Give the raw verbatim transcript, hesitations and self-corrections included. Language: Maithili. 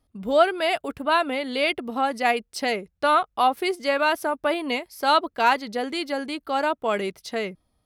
भोरमे उठबामे लेट भऽ जाइत छै तँ ऑफिस जयबासँ पहिने सब काज जल्दी जल्दी करय पड़ैत छै।